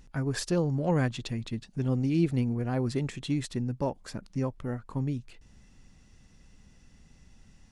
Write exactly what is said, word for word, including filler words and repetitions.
I was still more agitated than on the evening when I was introduced in the box at the Opéra Comique.